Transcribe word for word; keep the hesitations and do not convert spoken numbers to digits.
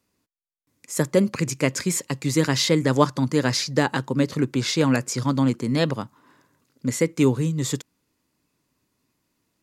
Certaines prédicatrices accusaient Rachel d'avoir tenté Rachida à commettre le péché en l'attirant dans les ténèbres, mais cette théorie ne se